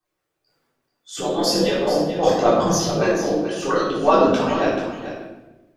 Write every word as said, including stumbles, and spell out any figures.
Son enseignement porta principalement sur le droit notarial.